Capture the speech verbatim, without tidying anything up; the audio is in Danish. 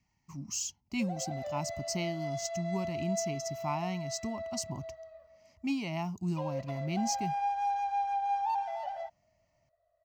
hus. Det er huset med græs på taget og stuer, der indtages til fejring af stort og småt. Mie er, udover at være menneske,